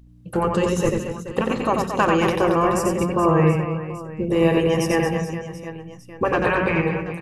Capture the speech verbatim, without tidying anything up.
Como tú dices, creo que es concepto abierto, ¿no? Ese tipo de, de alineaciones. Bueno, creo que